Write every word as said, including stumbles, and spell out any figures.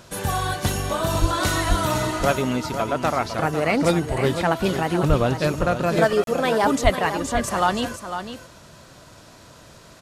Ràdio Municipal de Terrassa. Ràdio Arenys. Ràdio Porreig. Calafell Ràdio. Ona Valls. El Prat Ràdio. Ràdio Cornellà. Punt set Ràdio Sant Celoni.